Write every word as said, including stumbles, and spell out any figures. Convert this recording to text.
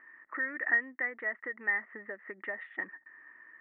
Crude, undigested masses of suggestion.